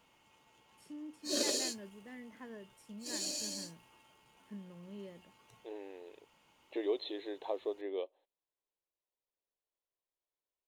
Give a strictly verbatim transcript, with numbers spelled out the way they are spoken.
清清淡淡的剧，但是他的情感是很很浓烈的。嗯，就尤其是他说这个